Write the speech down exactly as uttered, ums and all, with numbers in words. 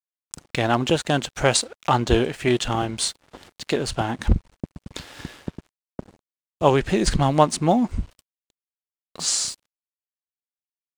Again, I'm just going to press undo a few times to get this back. I'll repeat this command once more.